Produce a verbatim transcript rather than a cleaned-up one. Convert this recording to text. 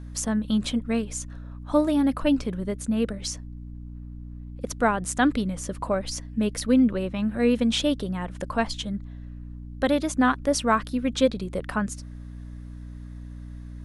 some ancient race, wholly unacquainted with its neighbors. Its broad stumpiness, of course, makes wind-waving or even shaking out of the question, but it is not this rocky rigidity that constitutes